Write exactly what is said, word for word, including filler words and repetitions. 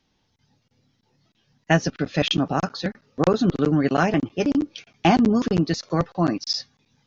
As a professional boxer, Rosenbloom relied on hitting and moving to score points.